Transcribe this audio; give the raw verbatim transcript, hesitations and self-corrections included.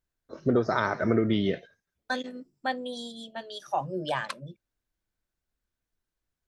มันดูสะอาดอะมันดูดีอะมันมันมีมันมีของอยู่อย่างนี้